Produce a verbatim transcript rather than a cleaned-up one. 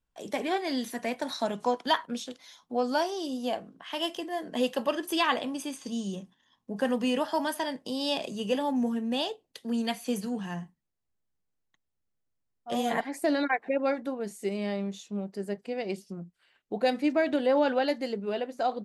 تقريبًا الفتيات الخارقات، لأ مش والله هي حاجة كده هي كانت برضه بتيجي على إم بي سي ثري وكانوا بيروحوا مثلًا إيه، ييجي لهم مهمات وينفذوها. اه انا آآ حاسه ان انا عارفاه برضو، بس يعني مش متذكره اسمه. وكان في برضو اللي هو الولد اللي بيبقى لابس اخضر